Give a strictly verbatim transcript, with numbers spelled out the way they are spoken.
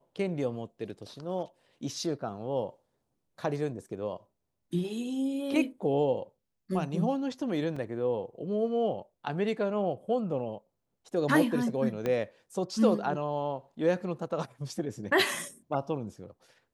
権利を持ってる年のいっしゅうかんを借りるんですけど、えー、結構、まあ日本の人もいるんだけど、うんうん、もうもうアメリカの本土の人が持ってる人が多いので、はいはいはい、そっちと、うん、あの予約の戦いをしてですね、まあ取るんですよ。